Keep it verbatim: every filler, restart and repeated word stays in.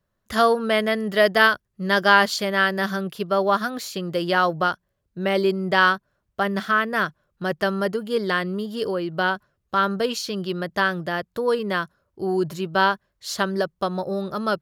ꯅꯤꯡꯊꯧ ꯃꯦꯅꯟꯗꯔꯗ ꯅꯥꯒꯥ ꯁꯦꯅꯥꯅ ꯍꯪꯈꯤꯕ ꯋꯥꯍꯪꯁꯤꯡꯗ ꯌꯥꯎꯕ ꯃꯤꯂꯤꯟꯗꯥ ꯄꯟꯍꯥꯅ ꯃꯇꯝ ꯑꯗꯨꯒꯤ ꯂꯥꯟꯃꯤꯒꯤ ꯑꯣꯏꯕ ꯄꯥꯝꯕꯩꯁꯤꯡꯒꯤ ꯃꯇꯥꯡꯗ ꯇꯣꯏꯅ ꯎꯗ꯭ꯔꯤꯕ ꯁꯝꯂꯞꯄ ꯃꯑꯣꯡ ꯑꯃ